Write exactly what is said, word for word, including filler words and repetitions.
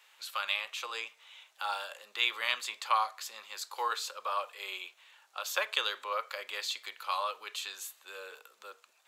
financially. Uh, and Dave Ramsey talks in his course about a, a secular book, I guess you could call it, which is the, the